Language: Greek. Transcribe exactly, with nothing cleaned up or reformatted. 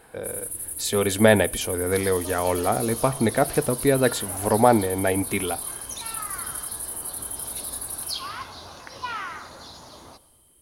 σε ορισμένα επεισόδια, δεν λέω για όλα, αλλά υπάρχουν κάποια τα οποία εντάξει βρωμάνε ένα ιντήλα.